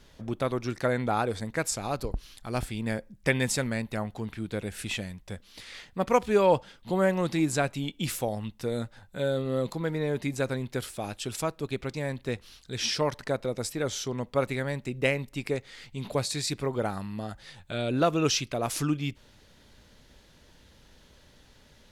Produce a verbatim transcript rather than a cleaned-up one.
Ha buttato giù il calendario, si è incazzato, alla fine tendenzialmente ha un computer efficiente. Ma proprio come vengono utilizzati i font, eh, come viene utilizzata l'interfaccia, il fatto che praticamente le shortcut della tastiera sono praticamente identiche in qualsiasi programma, eh, la velocità, la fluidità,